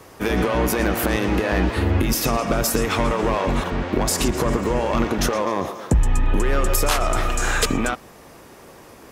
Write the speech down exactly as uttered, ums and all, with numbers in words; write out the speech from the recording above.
Their goals ain't a fame game. Each top best they hold a role. Wants to keep corporate goal under control. Uh, real talk. Nah.